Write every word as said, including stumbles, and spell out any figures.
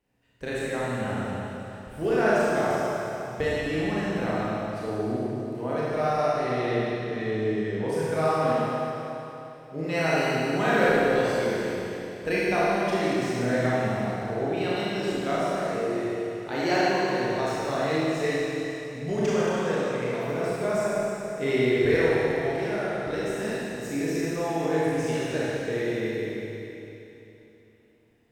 trece caminadas. Fuera de su casa, veintiuna entradas, son nueve entradas, eh, eh, dos entradas menos. Un era de nueve punto cero, treinta ponches y diecinueve caminadas. Obviamente en su casa eh, hay algo que le pasa a él ser mucho mejor de lo que afuera de su casa, eh, pero como quiera, Blake Snell sigue siendo eficiente. Eh,